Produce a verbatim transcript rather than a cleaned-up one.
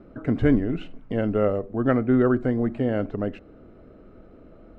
continues, and uh, we're going to do everything we can to make sure